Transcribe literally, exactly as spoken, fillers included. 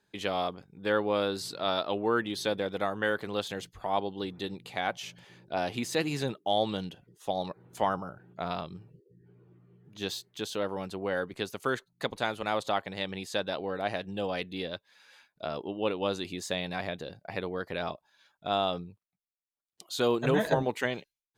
job. There was uh, a word you said there that our American listeners probably didn't catch. Uh, he said he's an almond farm- farmer. Um, just just so everyone's aware, because the first couple times when I was talking to him and he said that word, I had no idea uh, what it was that he's saying. I had to I had to work it out. Um, so no that, formal training.